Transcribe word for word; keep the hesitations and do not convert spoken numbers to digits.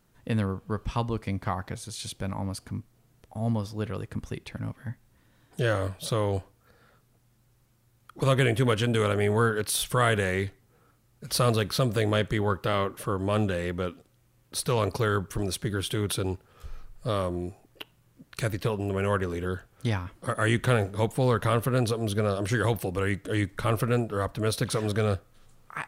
In the Republican caucus, it's just been almost, com- almost literally complete turnover. Yeah. So without getting too much into it, I mean, we're, it's Friday. It sounds like something might be worked out for Monday, but still unclear from the Speaker Stutes and um, Kathy Tilton, the minority leader. Yeah. Are, are you kind of hopeful or confident something's going to, I'm sure you're hopeful, but are you, are you confident or optimistic something's going to? I,